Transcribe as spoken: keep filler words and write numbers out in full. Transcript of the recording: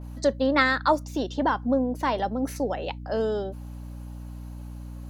จุดนี้นะเอาสีที่แบบมึงใส่แล้วมึงสวยอ่ะเออ